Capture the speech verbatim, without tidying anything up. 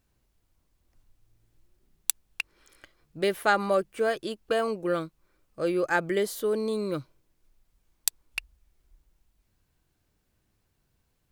Befamoco ikpengulong oyo ableso ninyo.